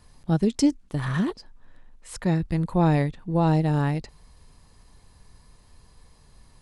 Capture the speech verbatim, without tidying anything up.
Mother did that? Scrap inquired, wide-eyed.